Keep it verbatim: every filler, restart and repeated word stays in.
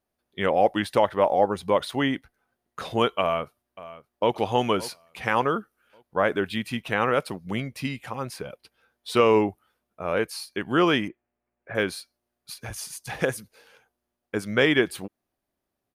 You know, we talked about Auburn's buck sweep, uh, uh, Oklahoma's counter, right? Their G T counter. That's a wing T concept. So uh, it's it really has has has, has made its